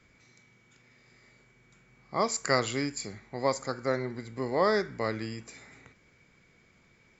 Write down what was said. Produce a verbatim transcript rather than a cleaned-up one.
а скажите у вас когда нибудь бывает болит